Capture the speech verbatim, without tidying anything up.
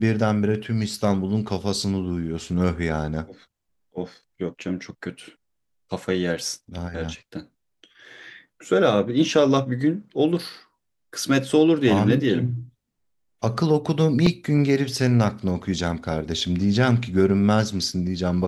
Birdenbire tüm İstanbul'un kafasını duyuyorsun. Öh yani. Of. Of. Yok canım, çok kötü. Kafayı yersin. Aynen. Gerçekten. Güzel abi. İnşallah bir gün olur. Kısmetse olur diyelim. Ne diyelim? Ahmetciğim, akıl okuduğum ilk gün gelip senin aklını okuyacağım kardeşim. Diyeceğim ki görünmez misin diyeceğim.